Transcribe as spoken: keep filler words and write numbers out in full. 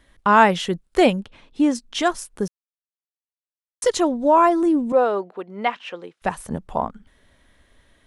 I should think he is just the such a wily rogue would naturally fasten upon.